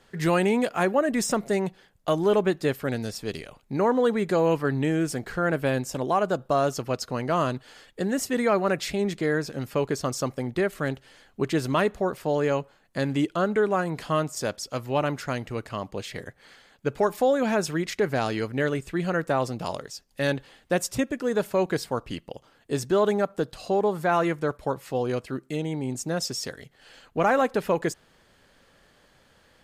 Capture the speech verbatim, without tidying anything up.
Joining, I want to do something a little bit different in this video. Normally we go over news and current events and a lot of the buzz of what's going on. In this video, I want to change gears and focus on something different, which is my portfolio and the underlying concepts of what I'm trying to accomplish here. The portfolio has reached a value of nearly three hundred thousand dollars, and that's typically the focus for people, is building up the total value of their portfolio through any means necessary. What I like to focus